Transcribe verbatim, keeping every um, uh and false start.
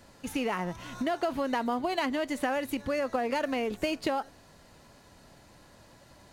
Felicidad. No confundamos. Buenas noches, a ver si puedo colgarme del techo.